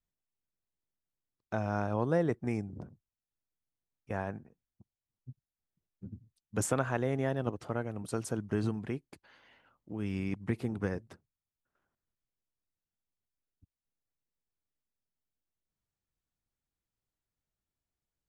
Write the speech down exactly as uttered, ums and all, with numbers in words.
آه والله الاتنين يعني. بس انا حاليا يعني انا بتفرج على مسلسل بريزون بريك وبريكنج باد.